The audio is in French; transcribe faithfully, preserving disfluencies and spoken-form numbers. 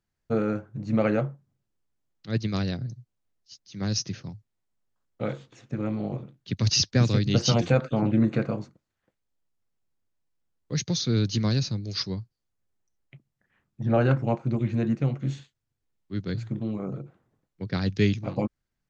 Euh, Di Maria. Ouais, Di Maria. Ouais. Di Maria, c'était fort. Ouais, c'était vraiment. euh, Qui est parti se perdre à C'est passé un United. cap en deux mille quatorze. Ouais, je pense que Di Maria, c'est un bon choix. Di Maria pour un peu d'originalité en plus. Oui, bah, Parce oui. que bon, euh, Bon, Gareth Bale, à part bon.